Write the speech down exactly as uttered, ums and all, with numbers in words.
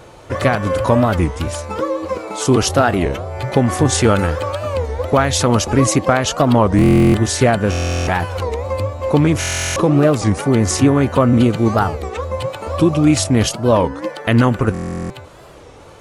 Mercado de commodities. Sua história. Como funciona? Quais são as principais commodities negociadas? Como, como eles influenciam a economia global? Tudo isso neste blog. A não perder.